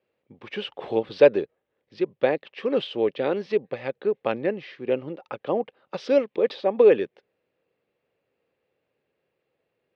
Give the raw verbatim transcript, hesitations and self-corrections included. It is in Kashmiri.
بہٕ چھس خوفزدہ ز بینک چھنہٕ سوچان ز بہٕ ہیکہٕ پننین شرین ہند اکاونٹ اصل پٲٹھۍ سنبھٲلتھ۔